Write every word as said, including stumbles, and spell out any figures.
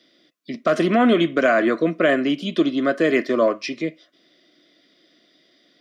Il patrimonio librario comprende i titoli di materie teologiche,